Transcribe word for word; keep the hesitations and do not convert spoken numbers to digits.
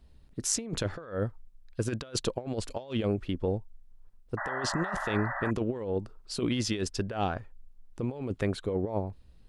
It seemed to her, as it does to almost all young people, that there is nothing in the world so easy as to die, the moment things go wrong.